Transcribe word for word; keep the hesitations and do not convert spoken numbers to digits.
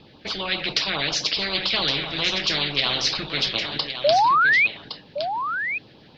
Floyd guitarist Kerry Kelly later joined the Alice Cooper's band.